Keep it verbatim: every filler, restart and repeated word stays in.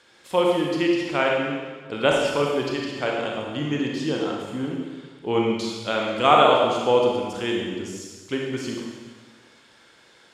voll viele Tätigkeiten, also dass sich voll viele Tätigkeiten einfach wie Meditieren anfühlen und ähm, gerade auch im Sport und im Training. Das klingt ein bisschen